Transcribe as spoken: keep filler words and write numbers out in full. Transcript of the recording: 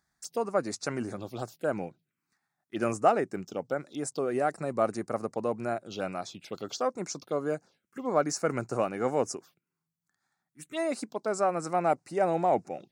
sto dwadzieścia milionów lat temu. Idąc dalej tym tropem, jest to jak najbardziej prawdopodobne, że nasi człowiekokształtni przodkowie próbowali sfermentowanych owoców. Istnieje hipoteza nazywana pijaną małpą,